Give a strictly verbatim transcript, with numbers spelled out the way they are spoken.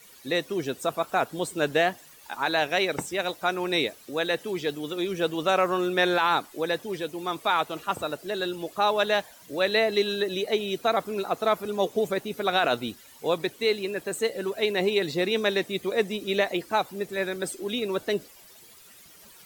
لا توجد صفقات مسندة على غير الصيغ القانونية، ولا توجد يوجد ضرر للمال العام، ولا توجد منفعة حصلت لا للمقاولة ولا لأي طرف من الأطراف الموقوفة في الغرض، وبالتالي نتساءل أين هي الجريمة التي تؤدي إلى إيقاف مثل هذا المسؤولين والتنكيل